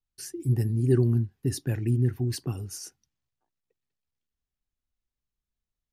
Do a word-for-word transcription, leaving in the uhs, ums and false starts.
in den Niederungen des Berliner Fußballs.